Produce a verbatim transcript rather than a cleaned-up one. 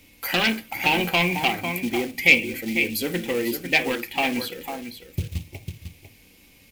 Current Hong Kong time can be obtained from the observatory's network time server.